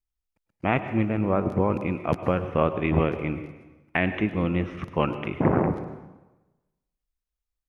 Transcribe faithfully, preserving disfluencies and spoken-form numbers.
Macmillan was born in Upper South River in Antigonish County.